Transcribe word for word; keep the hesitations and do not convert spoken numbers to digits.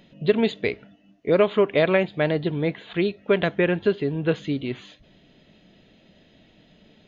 Jeremy Speck, Aeroflot Airlines manager, makes frequent appearances in the series.